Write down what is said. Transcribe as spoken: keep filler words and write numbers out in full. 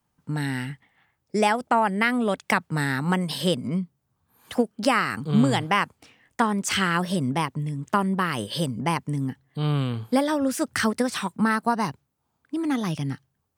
มาแล้วตอนนั่งรถกลับมามันเห็นทุกอย่างเหมือนแบบตอนเช้าเห็นแบบนึงตอนบ่ายเห็นแบบนึงอ่ะแล้วเรารู้สึกเขาเจอช็อกมากว่าแบบนี่มันอะไรกันอ่ะ